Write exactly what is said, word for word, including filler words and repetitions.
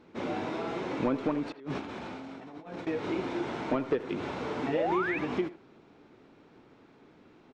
one twenty-two. And a one fifty. one fifty. And then these are the two